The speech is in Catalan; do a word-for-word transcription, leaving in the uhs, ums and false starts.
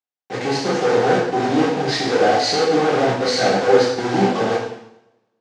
D'aquesta forma, podria considerar-se un avantpassat de l'estudi com a